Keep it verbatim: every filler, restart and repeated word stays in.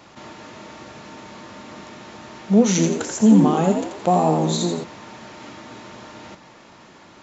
мужик снимает паузу